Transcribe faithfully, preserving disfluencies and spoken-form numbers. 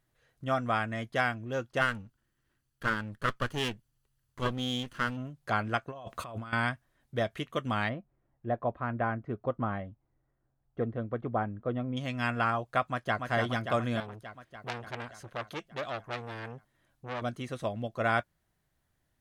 ย้อนว่านายจ้างเลิกจ้างการกลับประเทศเพื่อมีทั้งการลักลอบเข้ามาแบบผิดกฎหมายและก็ผ่านด่านถูกกฎหมายจนถึงปัจจุบันก็ยังมีแรงงานลาวกลับมาจากไทยอย่างต่อเนื่องบางคณะเฉพาะกิจได้ออกรายงานเมื่อวันที่ยี่สิบสองมกราคม